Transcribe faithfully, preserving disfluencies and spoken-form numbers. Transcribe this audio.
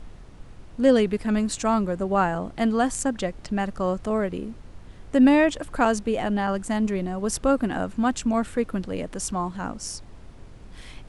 Lily becoming stronger the while, and less subject to medical authority. The marriage of Crosbie and Alexandrina was spoken of much more frequently at the small house.